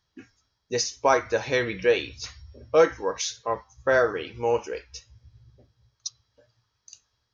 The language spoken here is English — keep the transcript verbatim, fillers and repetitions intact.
Despite the heavy rain, earthworks are fairly moderate.